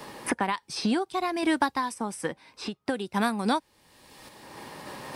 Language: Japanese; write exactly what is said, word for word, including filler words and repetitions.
それから塩キャラメルバターソース、しっとり卵の